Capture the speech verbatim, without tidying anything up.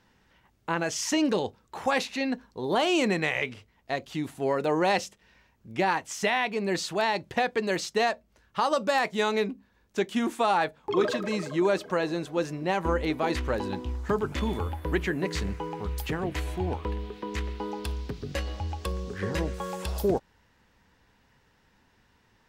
On a single question laying an egg at Q four, the rest got sag in their swag, pep in their step. Holla back, youngin'. To Q five, which of these U S presidents was never a vice president? Herbert Hoover, Richard Nixon, or Gerald Ford? Gerald Ford.